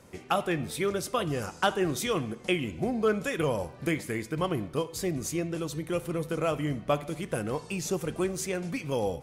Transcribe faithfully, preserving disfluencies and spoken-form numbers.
Atención España, atención el mundo entero. Desde este momento se encienden los micrófonos de Radio Impacto Gitano y su frecuencia en vivo.